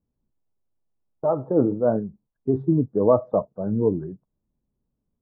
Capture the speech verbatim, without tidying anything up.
Tabii tabii ben kesinlikle WhatsApp'tan yollayıp